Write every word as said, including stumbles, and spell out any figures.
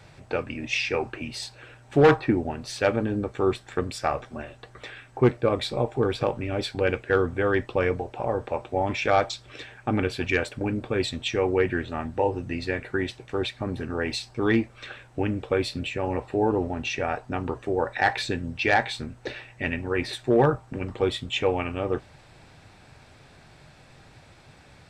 W's showpiece. four two one seven in the first from Southland. QuickDog Software has helped me isolate a pair of very playable Power Pup long shots. I'm going to suggest win, place, and show wagers on both of these entries. The first comes in race three. Win, place, and show in a four to one shot. Number four, Axon Jackson. And in race four, win, place, and show on another